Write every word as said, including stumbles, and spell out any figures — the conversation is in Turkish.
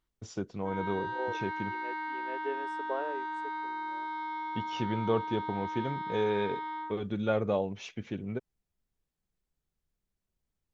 Set'in oynadığı oyun. O Şey film. IM- IMDb'si bayağı yüksek bunun ya. iki bin dört yapımı film. Ee, ödüller de almış bir filmdi.